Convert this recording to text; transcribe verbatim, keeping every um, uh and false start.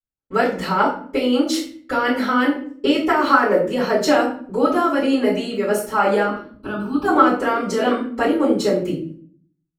वर्धा, पेञ्च, कान्हान् एताः नद्यः च गोदावरी नदी व्यवस्थायां प्रभूतमात्रां जलं परिमुञ्चन्ति।